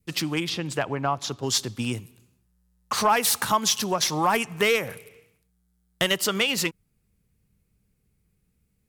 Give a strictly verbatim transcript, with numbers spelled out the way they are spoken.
situations that we're not supposed to be in. Christ comes to us right there. And it's amazing.